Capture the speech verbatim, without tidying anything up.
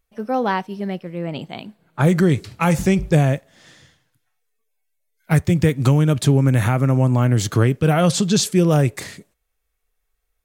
Make a girl laugh, you can make her do anything. I agree. I think that I think that going up to a woman and having a one-liner is great, but I also just feel like